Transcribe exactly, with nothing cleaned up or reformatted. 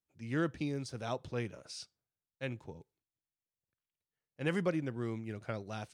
The Europeans have outplayed us, end quote. And everybody in the room, you know, kind of laughed